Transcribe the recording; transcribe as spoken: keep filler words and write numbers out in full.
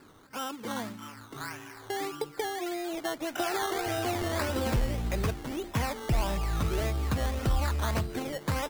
I'm blind. Believe I can find a way. And the beat has gone. Listen, I'm a beat.